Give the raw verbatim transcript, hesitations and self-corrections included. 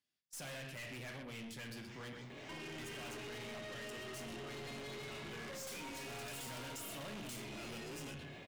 say that campy, haven't we, in terms of bring, these guys are bringing upgrades every single week. Uh, you know, that's telling you a little, isn't it?